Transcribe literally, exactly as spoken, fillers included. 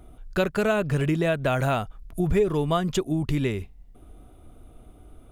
कर्करा घर्डिल्या दाढा उभे रोमांच ऊठिले।